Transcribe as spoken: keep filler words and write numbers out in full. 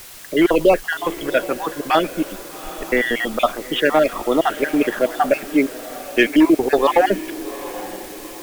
היו הרבה הקלות והטבות לבנקים בחצי שנה האחרונה, אחרי מלחמה הבנקים הביאו הוראות